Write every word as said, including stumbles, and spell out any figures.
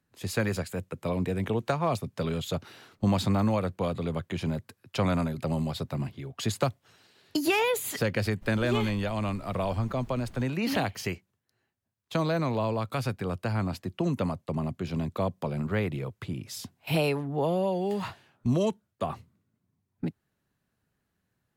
Siis sen lisäksi, että täällä on tietenkin ollut tämä haastattelu, jossa muun muassa nämä nuoret pojat olivat kysyneet John Lennonilta muun muassa tämän hiuksista. Yes! Sekä sitten Lennonin yes. ja Onon rauhankampanjasta, niin lisäksi John Lennon laulaa kasetilla tähän asti tuntemattomana pysyneen kappaleen Radio Peace. Hei, wow. Mutta